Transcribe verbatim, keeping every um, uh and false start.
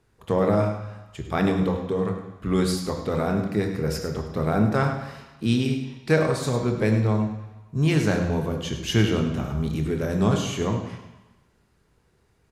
doktora, czy panią doktor plus doktorantkę, kreska doktoranta i te osoby będą nie zajmować się przyrządami i wydajnością,